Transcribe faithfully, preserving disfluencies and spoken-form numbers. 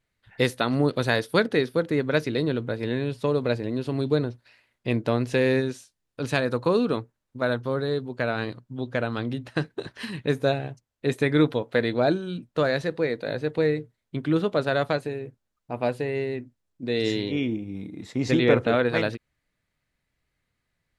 Está muy, o sea, es fuerte, es fuerte y es brasileño. Los brasileños, todos los brasileños son muy buenos. Entonces, o sea, le tocó duro para el pobre Bucaram- Bucaramanguita esta, este grupo, pero igual todavía se puede, todavía se puede incluso pasar a fase, a fase de, Sí, sí, de sí, Libertadores a la perfectamente.